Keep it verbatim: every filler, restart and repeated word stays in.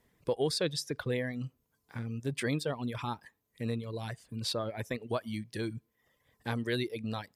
but also just declaring um, the dreams that are on your heart and in your life. And so I think what you do um, really ignites